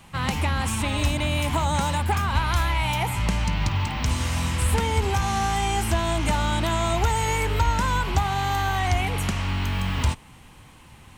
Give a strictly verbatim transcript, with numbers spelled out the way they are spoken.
I can't see the Holocaust. Sweet lies are gone away my mind.